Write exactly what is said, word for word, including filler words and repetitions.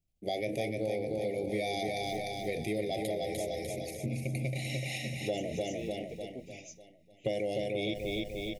Va que tengo Colombia metido en la cabeza. Bueno, bueno, bueno, bueno. Pero aquí